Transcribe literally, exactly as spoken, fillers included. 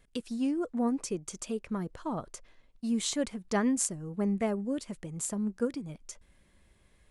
If you wanted to take my part, you should have done so when there would have been some good in it.